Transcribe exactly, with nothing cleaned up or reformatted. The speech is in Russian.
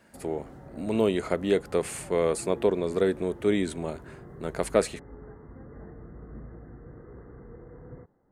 Многих объектов санаторно-оздоровительного туризма на Кавказских